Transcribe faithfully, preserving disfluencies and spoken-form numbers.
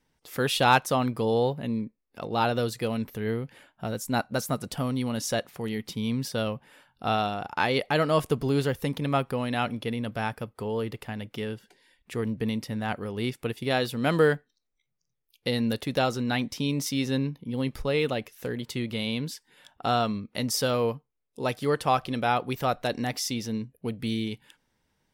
first shots on goal and a lot of those going through. Uh, that's not that's not the tone you want to set for your team. So uh, I, I don't know if the Blues are thinking about going out and getting a backup goalie to kind of give Jordan Binnington that relief. But if you guys remember, in the two thousand nineteen season, he only played like thirty-two games. Um, and so like you were talking about, we thought that next season would be